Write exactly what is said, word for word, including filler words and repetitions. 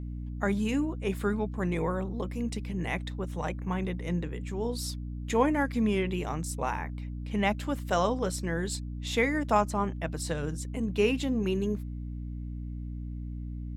Are you a frugalpreneur looking to connect with like-minded individuals? Join our community on Slack, connect with fellow listeners, share your thoughts on episodes, engage in meaningful